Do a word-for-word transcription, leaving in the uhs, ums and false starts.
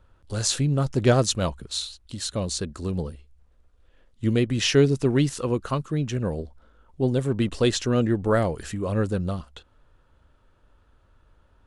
"Blaspheme not the gods, Malchus," Giscon said gloomily. "You may be sure that the wreath of a conquering general will never be placed around your brow if you honor them not."